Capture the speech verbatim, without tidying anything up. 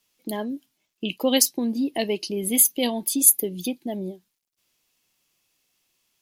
Vietnam, il correspondit avec les espérantistes vietnamiens.